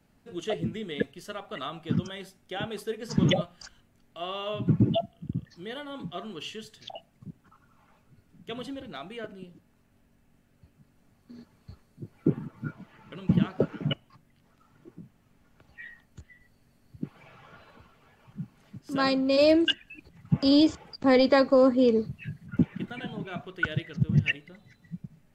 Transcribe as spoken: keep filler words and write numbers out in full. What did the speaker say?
पूछे हिंदी में कि सर आपका नाम क्या है, तो मैं इस, क्या मैं इस तरीके से बोलूँगा, मेरा नाम अरुण वशिष्ठ है, क्या मुझे मेरा नाम भी याद नहीं है? मैडम क्या कर रहे हो? My name is हरिता गोहिल। कितना टाइम हो गया आपको तैयारी करते हुए हरिता?